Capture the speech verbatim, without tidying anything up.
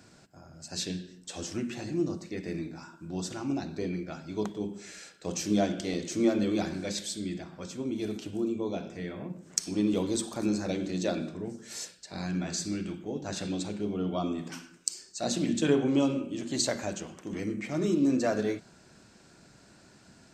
어, 사실 저주를 피하려면 어떻게 되는가, 무엇을 하면 안 되는가, 이것도 더 중요하게, 중요한 내용이 아닌가 싶습니다. 어찌 보면 이게 더 기본인 것 같아요. 우리는 여기에 속하는 사람이 되지 않도록 잘 말씀을 듣고 다시 한번 살펴보려고 합니다. 사십일 절에 보면 이렇게 시작하죠. 또 왼편에 있는 자들에게